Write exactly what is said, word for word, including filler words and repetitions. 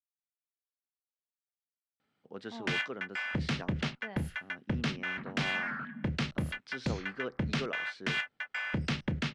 我这是我个人的想法。对。啊、呃，一年的话，呃，至少一个一个老师。